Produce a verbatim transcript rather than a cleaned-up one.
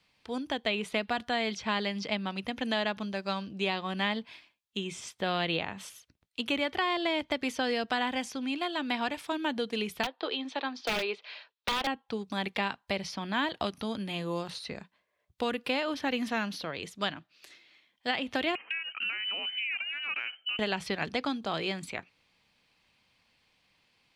Apúntate y sé parte del challenge en mamitaemprendedora.com diagonal historias. Y quería traerle este episodio para resumirles las mejores formas de utilizar tu Instagram Stories para tu marca personal o tu negocio. ¿Por qué usar Instagram Stories? Bueno, la historia relacionarte con tu audiencia.